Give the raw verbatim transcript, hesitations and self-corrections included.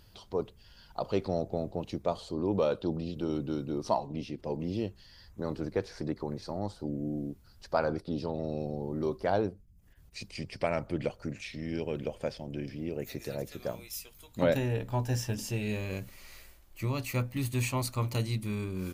potes. Après, quand, quand, quand tu pars solo, bah, tu es obligé de, de, de... Enfin, obligé, pas obligé. Mais en tout cas, tu fais des connaissances ou tu parles avec les gens locaux. Tu, tu, tu parles un peu de leur culture, de leur façon de vivre, et cetera, Exactement, et cetera. oui. Surtout quand Ouais, t'es, quand t'es seul, c'est, euh, tu vois, tu as plus de chances, comme tu as dit, de,